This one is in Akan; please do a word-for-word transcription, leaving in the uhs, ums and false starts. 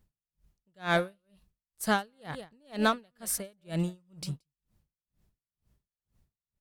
gare, talia, ne ɛnam na ɛka saa aduane yi ho din.